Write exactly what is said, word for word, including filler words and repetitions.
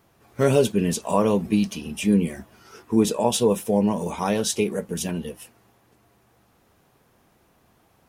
Her husband is Otto Beattie, Junior, who is also a former Ohio State Representative.